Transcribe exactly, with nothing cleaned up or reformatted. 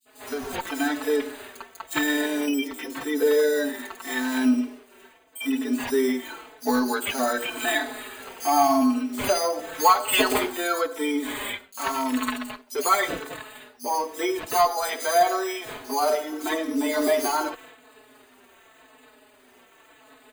It's connected, and you can see there, and you can see where we're charging there. Um, so what can we do with these um, devices? Well, these double A batteries, a lot of you may, may or may not have